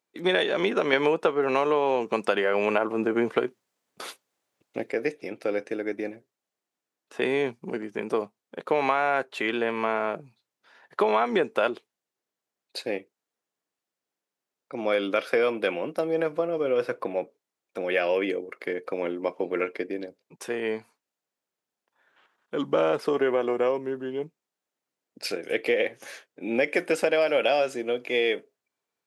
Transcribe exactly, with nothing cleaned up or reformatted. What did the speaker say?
Y mira, a mí también me gusta, pero no lo contaría como un álbum de Pink Floyd. Es que es distinto el estilo que tiene. Sí, muy distinto. Es como más chill, es más... Es como más ambiental. Sí. Como el Dark Side of the Moon también es bueno, pero eso es como, como ya obvio, porque es como el más popular que tiene. Sí. El más sobrevalorado, en mi opinión. Sí, es que no es que esté sobrevalorado, sino que